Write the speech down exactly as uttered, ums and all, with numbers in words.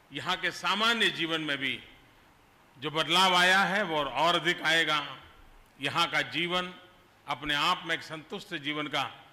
यहाँ के सामान्य जीवन में भी जो बदलाव आया है वो और अधिक आएगा। यहाँ का जीवन अपने आप में एक संतुष्ट जीवन का